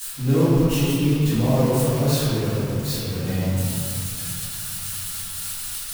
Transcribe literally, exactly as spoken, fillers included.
No butcher's meat tomorrow for us, we're